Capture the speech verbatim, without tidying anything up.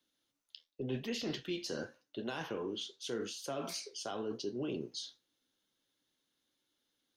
In addition to pizza, Donato's serves subs, salads, and wings.